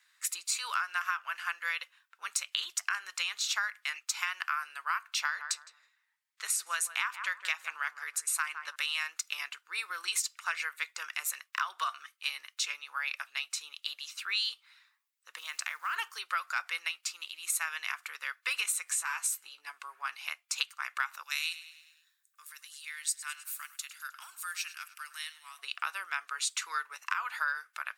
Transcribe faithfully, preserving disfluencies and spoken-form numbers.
sixty-two on the Hot one hundred, but went to eight on the dance chart and ten on the rock chart. This was after Geffen Records signed the band and re-released Pleasure Victim as an album in January of nineteen eighty-three. The band ironically broke up in nineteen eighty-seven after their biggest success, the number one hit Take My Breath Away. Over the years, Nunn fronted her own version of Berlin while the other members toured without her, but